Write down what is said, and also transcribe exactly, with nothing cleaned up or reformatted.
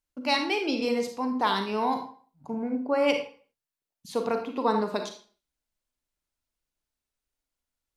Che a me mi viene spontaneo, comunque, soprattutto quando faccio